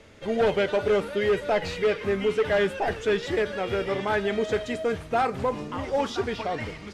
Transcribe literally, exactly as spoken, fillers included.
Głowę po prostu jest tak świetny, muzyka jest tak prześwietna, że normalnie muszę wcisnąć start, bo mi uszy wysiądą.